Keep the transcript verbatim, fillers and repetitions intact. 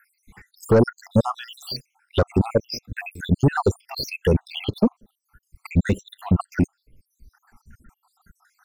fue la primera vez en mil novecientos setenta y ocho que México nació.